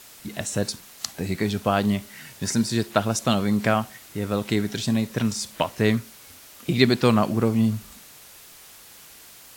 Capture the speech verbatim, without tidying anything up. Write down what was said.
Asset, takže každopádně myslím si, že tahle ta novinka je velký vytržený trn z paty, i kdyby to na úrovni